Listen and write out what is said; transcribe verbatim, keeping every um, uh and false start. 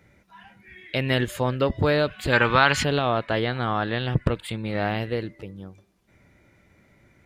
En el fondo puede observarse la batalla naval en las proximidades del peñón.